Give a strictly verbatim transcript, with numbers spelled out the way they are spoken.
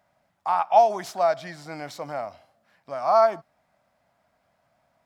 I always slide Jesus in there somehow. Like, all right,